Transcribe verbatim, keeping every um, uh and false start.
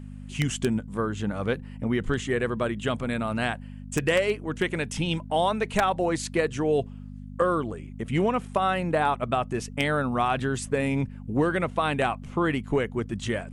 Houston version of it, and we appreciate everybody jumping in on that. Today, we're picking a team on the Cowboys schedule early. If you want to find out about this Aaron Rodgers thing, we're going to find out pretty quick with the Jets.